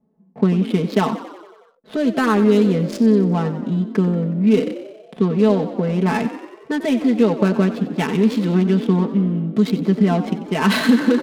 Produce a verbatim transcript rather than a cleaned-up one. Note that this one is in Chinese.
回学校，所以大约也是晚一个月左右回来。那这一次就有乖乖请假，因为系主任就说嗯不行，这次要请假